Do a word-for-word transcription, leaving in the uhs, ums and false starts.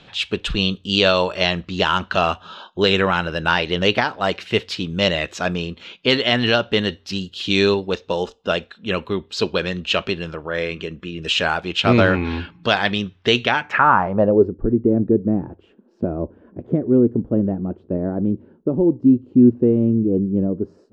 between Io and Bianca later on in the night, and they got like fifteen minutes. I mean, it ended up in a D Q with both, like, you know, groups of women jumping in the ring and beating the shit out of each other. Mm. But I mean, they got time, and it was a pretty damn good match. So I can't really complain that much there. I mean, the whole D Q thing and, you know, the